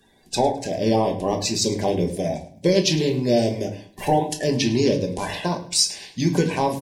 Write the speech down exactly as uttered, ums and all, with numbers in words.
talk to A I, perhaps you're some kind of uh, burgeoning um, prompt engineer, then perhaps you could have